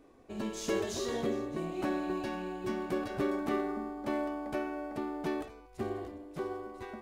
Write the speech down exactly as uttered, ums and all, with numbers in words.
就是你。